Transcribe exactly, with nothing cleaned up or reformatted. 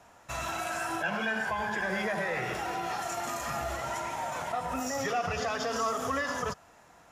Ambulance पहुंच रही है। जिला प्रशासन और पुलिस